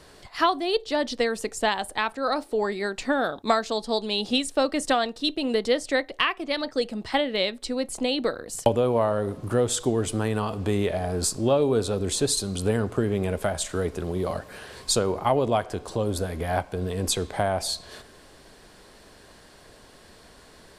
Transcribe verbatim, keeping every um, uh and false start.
how they judge their success after a four-year term. Marshall told me he's focused on keeping the district academically competitive to its neighbors. Although our growth scores may not be as low as other systems, they're improving at a faster rate than we are. So I would like to close that gap and, and surpass